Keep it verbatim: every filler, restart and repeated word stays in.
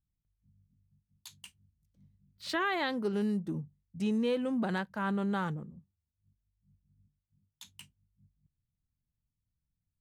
Triangle ndụ dị n'elu mgbanaka anụnụ anụnụ.